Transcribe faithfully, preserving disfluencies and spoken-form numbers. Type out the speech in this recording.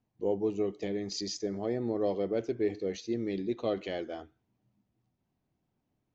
با بزرگترین سیستم‌های مراقبت بهداشتی ملی کار کردم.